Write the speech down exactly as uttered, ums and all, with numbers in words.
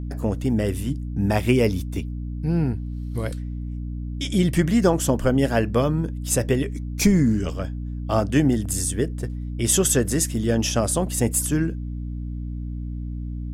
raconter ma vie, ma réalité. Mmh, ouais. Il publie donc son premier album qui s'appelle « Cure » en deux mille dix-huit. Et sur ce disque, il y a une chanson qui s'intitule